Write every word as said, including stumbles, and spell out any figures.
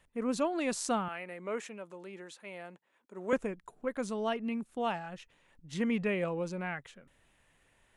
It was only a sign, a motion of the leader's hand, but with it, quick as a lightning flash, Jimmie Dale was in action.